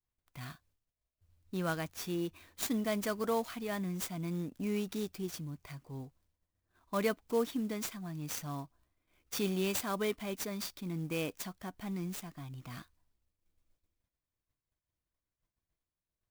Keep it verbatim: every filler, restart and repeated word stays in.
없다. 이와 같이 순간적으로 화려한 은사는 유익이 되지 못하고 어렵고 힘든 상황에서 진리의 사업을 발전시키는 데 적합한 은사가 아니다.